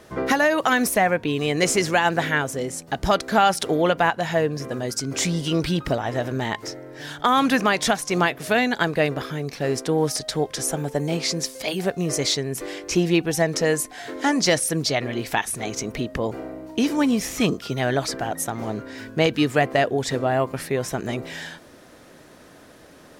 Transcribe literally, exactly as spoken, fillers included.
Hello, I'm Sarah Beanie and this is Round the Houses, a podcast all about the homes of the most intriguing people I've ever met. Armed with my trusty microphone, I'm going behind closed doors to talk to some of the nation's favourite musicians, T V presenters, and just some generally fascinating people. Even when you think you know a lot about someone, maybe you've read their autobiography or something,